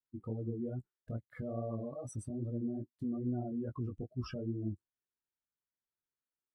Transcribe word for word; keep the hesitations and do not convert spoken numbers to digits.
kolegovia, tak uh, sa samozrejme tí novinári akože pokúšajú